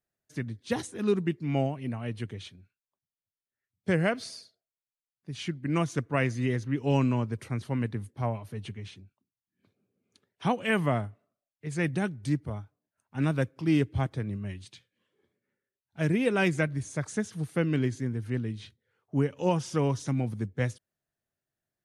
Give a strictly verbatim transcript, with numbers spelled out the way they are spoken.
just a little bit more in our education. Perhaps there should be no surprise here, as we all know the transformative power of education. However, as I dug deeper, another clear pattern emerged. I realized that the successful families in the village were also some of the best.